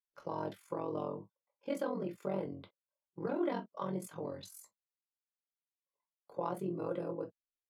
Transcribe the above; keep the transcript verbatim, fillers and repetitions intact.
Claude Frollo, his only friend, rode up on his horse. Quasimodo